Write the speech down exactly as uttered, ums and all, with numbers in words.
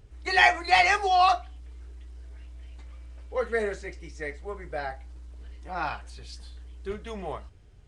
You let, let him walk? Sports Radio sixty-six. We'll be back. Ah, it's just do do more.